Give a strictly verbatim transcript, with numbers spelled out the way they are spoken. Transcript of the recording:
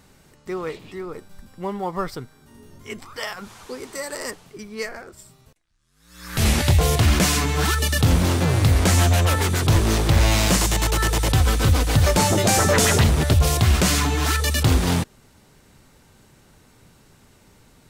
Do it, do it. One more person. It's them. We did it. Yes.